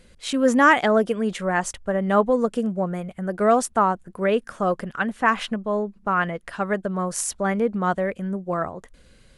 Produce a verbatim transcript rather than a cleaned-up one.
She was not elegantly dressed, but a noble-looking woman, and the girls thought the great cloak and unfashionable bonnet covered the most splendid mother in the world.